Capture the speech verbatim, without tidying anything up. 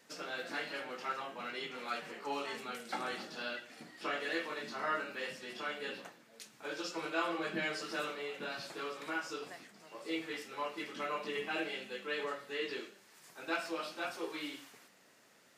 A tank would turn up on an evening like a cold evening like tonight to try and get everyone into hurling, basically. Try and get. I was just coming down and my parents were telling me that there was a massive increase in the amount of people turning up to the academy and the great work they do. And that's what that's what we